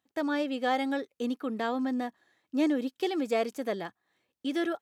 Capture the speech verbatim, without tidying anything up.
ശക്തമായ വികാരങ്ങൾ എനിക്ക് ഉണ്ടാവുമെന്ന് ഞാൻ ഒരിക്കലും വിചാരിച്ചതല്ല. ഇതൊരു